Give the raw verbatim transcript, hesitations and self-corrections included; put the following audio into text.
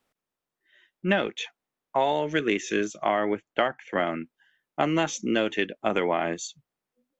Note: all releases are with Darkthrone, unless noted otherwise.